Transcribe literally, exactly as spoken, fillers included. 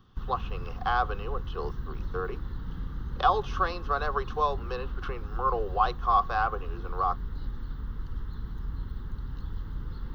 Flushing Avenue until three thirty. L trains run every twelve minutes between Myrtle Wyckoff Avenues and Rock.